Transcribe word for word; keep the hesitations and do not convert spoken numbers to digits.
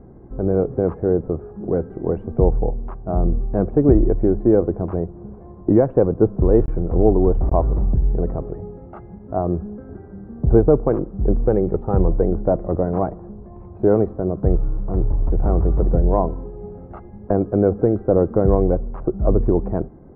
and there, there are periods of where it's, where it's just awful. Um, and particularly if you're the C E O of the company, you actually have a distillation of all the worst problems in the company. Um, so there's no point in spending your time on things that are going right. So you only spend on things on your time on things that are going wrong. And, and there are things that are going wrong that other people can't